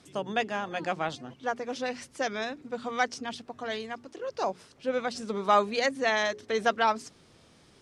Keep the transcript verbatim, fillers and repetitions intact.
To mega, mega ważne. Dlatego, że chcemy wychowywać nasze pokolenie na patriotów, żeby właśnie zdobywały wiedzę. Tutaj zabrałam